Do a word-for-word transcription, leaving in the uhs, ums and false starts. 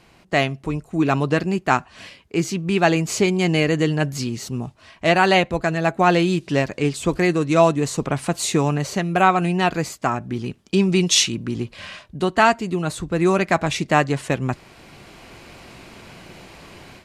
tempo in cui la modernità esibiva le insegne nere del nazismo. Era l'epoca nella quale Hitler e il suo credo di odio e sopraffazione sembravano inarrestabili, invincibili, dotati di una superiore capacità di affermazione.